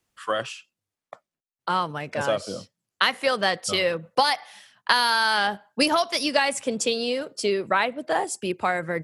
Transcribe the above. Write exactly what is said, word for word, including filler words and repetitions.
fresh. Oh my gosh. That's how I feel. I feel that too. Oh. But uh, we hope that you guys continue to ride with us, be part of our